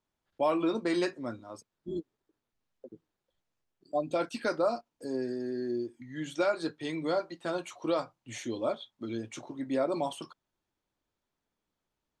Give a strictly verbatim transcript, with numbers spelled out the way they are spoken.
Varlığını belli etmemen lazım. Antarktika'da e, yüzlerce penguen bir tane çukura düşüyorlar. Böyle çukur gibi bir yerde mahsur.